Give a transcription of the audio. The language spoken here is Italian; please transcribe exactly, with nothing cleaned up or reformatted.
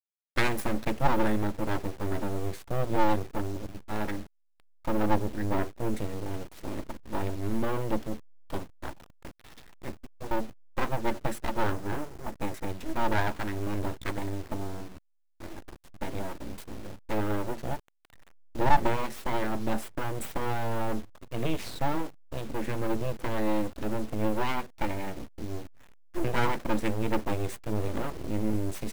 penso anche tu avrai maturato come erano gli studi e quando di fare, quando devo prendere appunto le lezioni, perché vai nel mondo tutto e proprio per questa cosa che sei giurata nel mondo accademico superiore, insomma, dovrebbe essere abbastanza lisso, incrociamo le dita e presenti le guardie e andare a proseguire poi gli studi, no? In un sistema